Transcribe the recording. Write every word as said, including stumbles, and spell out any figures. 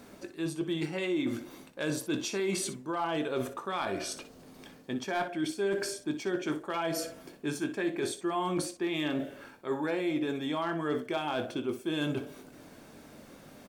is to behave as the chaste bride of Christ. In chapter six, the Church of Christ is to take a strong stand, arrayed in the armor of God to defend